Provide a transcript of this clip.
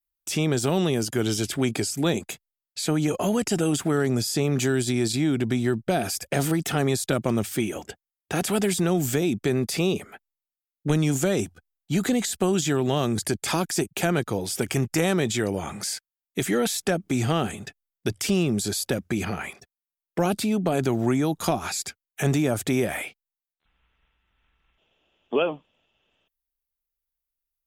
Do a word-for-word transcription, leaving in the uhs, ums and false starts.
Team is only as good as its weakest link, so you owe it to those wearing the same jersey as you to be your best every time you step on the field. That's why there's no vape in Team. When you vape, you can expose your lungs to toxic chemicals that can damage your lungs. If you're a step behind, the team's a step behind. Brought to you by The Real Cost and the F D A. Hello?